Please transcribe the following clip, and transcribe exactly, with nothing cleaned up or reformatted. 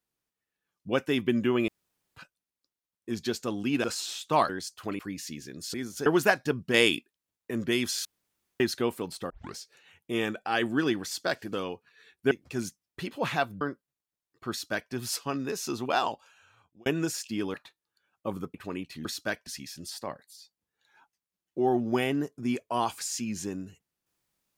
what they've been doing is just a lead up to stars twenty preseason. So there was that debate, and Dave, Dave Schofield started this. And I really respect it, though, because people have different perspectives on this as well. When the Steelers of the twenty-two respect season starts, or when the off season